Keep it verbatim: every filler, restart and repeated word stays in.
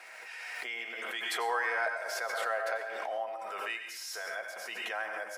in Victoria, South Australia taking on the Vics, and that's a big game. That's